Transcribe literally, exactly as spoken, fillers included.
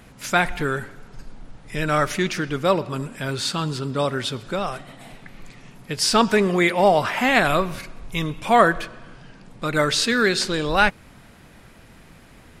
factor in our future development as sons and daughters of God. It's something we all have in part, but are seriously lacking.